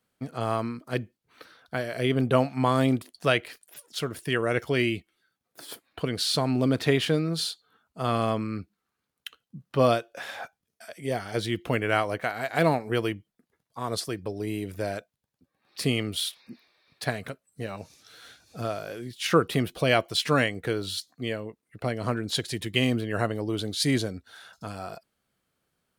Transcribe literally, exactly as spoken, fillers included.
Um, I, I, I even don't mind like sort of theoretically putting some limitations. Um, but yeah, as you pointed out, like I, I don't really honestly believe that teams tank, you know, uh, sure, teams play out the string because, you know, you're playing one hundred sixty-two games and you're having a losing season. Uh,